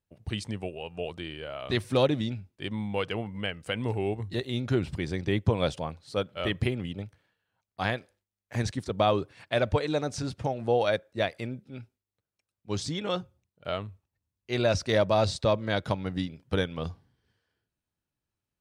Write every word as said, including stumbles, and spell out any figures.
prisniveauer, hvor det er... Det er flotte vin. Det må, det må man fandme håbe. Ja, indkøbspris, ikke? Det er ikke på en restaurant, så ja. Det er pæn vin, ikke? Og han, han skifter bare ud. Er der på et eller andet tidspunkt, hvor at jeg enten må sige noget, ja. Eller skal jeg bare stoppe med at komme med vin på den måde?